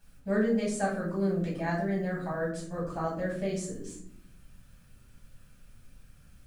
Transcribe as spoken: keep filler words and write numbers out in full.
nor did they suffer gloom to gather in their hearts or cloud their faces.